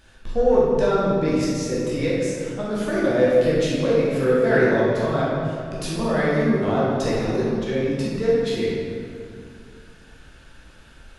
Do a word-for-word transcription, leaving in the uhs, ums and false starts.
Poor dumb beast, said T X, I'm afraid I have kept you waiting for a very long time, but tomorrow you and I will take a little journey to Devonshire.